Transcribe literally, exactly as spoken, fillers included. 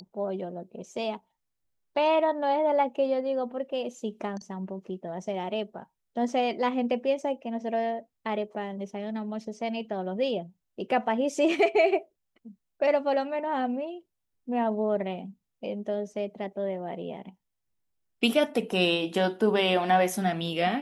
pollo, lo que sea. Pero no es de las que yo digo porque sí cansa un poquito hacer arepa. Entonces la gente piensa que nosotros arepa en desayuno, almuerzo, cena y todos los días. Y capaz y sí, pero por lo menos a mí me aburre. Entonces trato de variar. Fíjate que yo tuve una vez una amiga